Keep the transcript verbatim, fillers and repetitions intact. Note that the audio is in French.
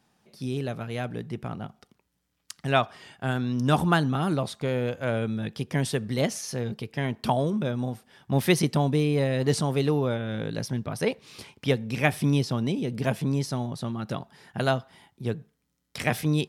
qui est la variable dépendante. Alors, euh, normalement, lorsque euh, quelqu'un se blesse, euh, quelqu'un tombe, euh, mon, mon fils est tombé euh, de son vélo euh, la semaine passée, puis il a graffiné son nez, il a graffiné son, son menton. Alors, il a graffiné